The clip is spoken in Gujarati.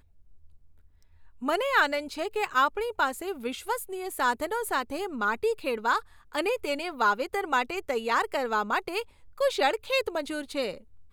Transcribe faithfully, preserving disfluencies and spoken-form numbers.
મને આનંદ છે કે આપણી પાસે વિશ્વસનીય સાધનો સાથે માટી ખેડવા અને તેને વાવેતર માટે તૈયાર કરવા માટે કુશળ ખેતમજૂર છે.